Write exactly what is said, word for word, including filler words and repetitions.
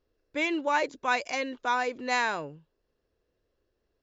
Bin white by N five now.